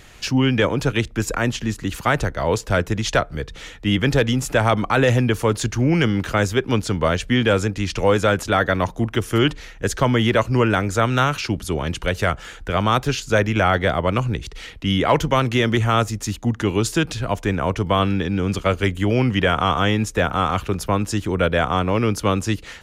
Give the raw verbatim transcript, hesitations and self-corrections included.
Schulen der Unterricht bis einschließlich Freitag aus, teilte die Stadt mit. Die Winterdienste haben alle Hände voll zu tun. Im Kreis Wittmund zum Beispiel, da sind die Streusalzlager noch gut gefüllt. Es komme jedoch nur langsam Nachschub, so ein Sprecher. Dramatisch sei die Lage aber noch nicht. Die Autobahn GmbH sieht sich gut gerüstet. Auf den Autobahnen in unserer Region wie der A eins, der A achtundzwanzig oder der A neunundzwanzig